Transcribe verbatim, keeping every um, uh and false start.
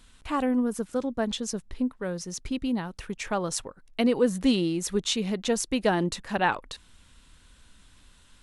pattern was of little bunches of pink roses peeping out through trellis work, and it was these which she had just begun to cut out.